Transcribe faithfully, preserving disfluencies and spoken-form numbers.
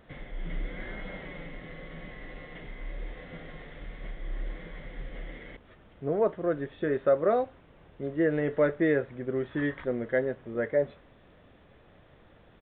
Ну вот, вроде все и собрал. Недельная эпопея с гидроусилителем наконец-то заканчивается.